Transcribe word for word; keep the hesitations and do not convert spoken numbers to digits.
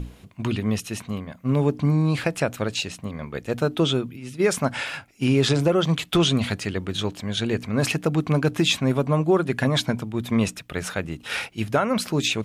были вместе с ними. Но вот не хотят врачи с ними быть. Это тоже известно. И железнодорожники тоже не хотели быть желтыми жилетами. Но если это будет многотысячно и в одном городе, конечно, это будет вместе происходить. И в данном случае